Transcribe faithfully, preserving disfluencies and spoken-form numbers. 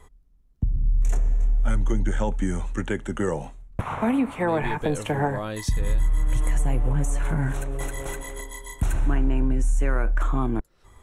I'm going to help you protect the girl. Why do you care Maybe what happens to her? Here. Because I was her. My name is Sarah Connor.